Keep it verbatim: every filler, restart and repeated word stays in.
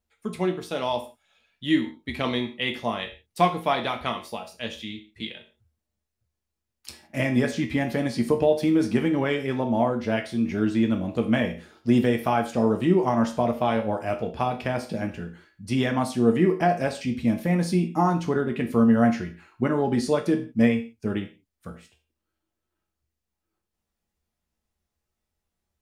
for twenty percent off you becoming a client. Talkify.com slash SGPN. And the S G P N Fantasy Football team is giving away a Lamar Jackson jersey in the month of May. Leave a five-star review on our Spotify or Apple podcast to enter. D M us your review at S G P N Fantasy on Twitter to confirm your entry. Winner will be selected May thirty-first.